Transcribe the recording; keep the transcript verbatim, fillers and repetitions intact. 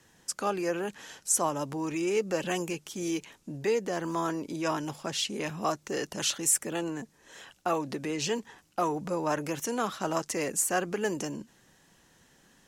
سکالیر سالابوری به رنگ کی به درمان یا نخوشی هات تشخیص کرن او دبیجن او به ورگرتنا خلات سر بلندن.